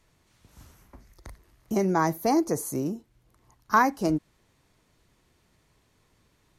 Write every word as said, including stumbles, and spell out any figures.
In my fantasy, I can